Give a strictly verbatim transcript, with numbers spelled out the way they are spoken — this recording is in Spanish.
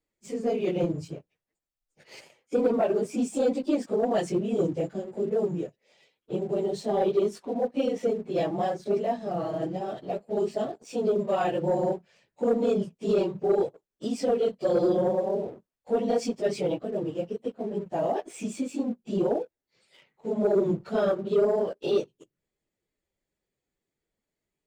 de violencia. Sin embargo, sí siento que es como más evidente acá en Colombia. En Buenos Aires como que sentía más relajada la, la cosa, sin embargo, con el tiempo y sobre todo con la situación económica que te comentaba, sí se sintió como un cambio, eh,